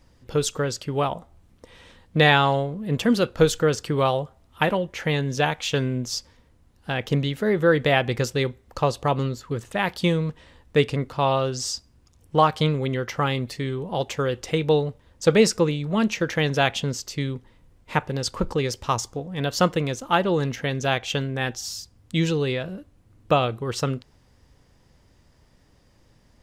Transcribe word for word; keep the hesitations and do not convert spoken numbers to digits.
PostgreSQL. Now, in terms of PostgreSQL, idle transactions uh, can be very, very bad because they cause problems with vacuum. They can cause locking when you're trying to alter a table. So basically, you want your transactions to happen as quickly as possible. And if something is idle in transaction, that's usually a bug or some